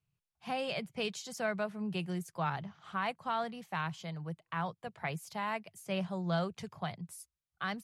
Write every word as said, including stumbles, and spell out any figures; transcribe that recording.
Hey, it's Paige DeSorbo from Giggly Squad. High quality fashion without the price tag. Say hello to Quince. I'm